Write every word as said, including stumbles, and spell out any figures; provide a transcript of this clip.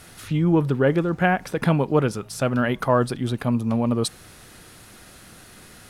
few of the regular packs that come with, what is it, seven or eight cards that usually comes in the one of those.